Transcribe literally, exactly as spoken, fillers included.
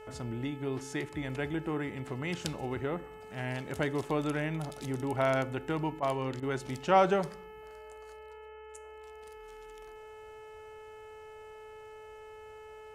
Some legal, safety and regulatory information over here. And if I go further in, you do have the turbo power U S B charger.